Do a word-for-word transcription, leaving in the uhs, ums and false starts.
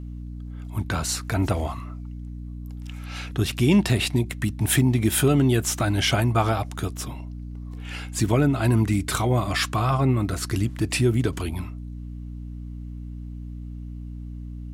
Und das kann dauern. Durch Gentechnik bieten findige Firmen jetzt eine scheinbare Abkürzung. Sie wollen einem die Trauer ersparen und das geliebte Tier wiederbringen.